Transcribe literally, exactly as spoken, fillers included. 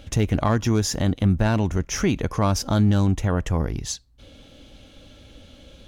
take an arduous and embattled retreat across unknown territories.